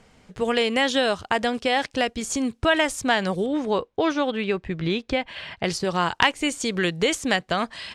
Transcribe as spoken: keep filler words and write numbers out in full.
Pour les nageurs à Dunkerque, la piscine Paul Assmann rouvre aujourd'hui au public. Elle sera accessible dès ce matin.